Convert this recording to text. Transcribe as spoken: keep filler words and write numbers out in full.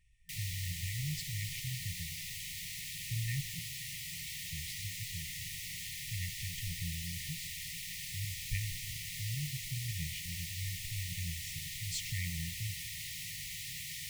Train movement.